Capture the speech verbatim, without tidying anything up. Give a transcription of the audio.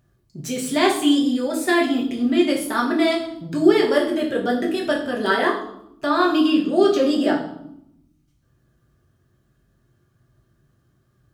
जिसलै सी ई ओ साढ़ियें टीमें दे सामनै दुए वर्ग दे प्रबंधकें पर करलाया तां मिगी रोह् चढ़ी गेआ।